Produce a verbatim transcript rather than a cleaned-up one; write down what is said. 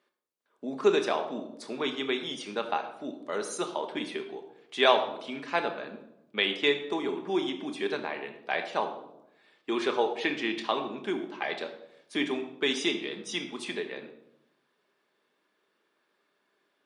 舞客的脚步从未因为疫情的反复而丝毫退却过，只要舞厅开了门，每天都有络绎不绝的男人来跳舞，有时候甚至长龙队伍排着，最终被县员进不去的人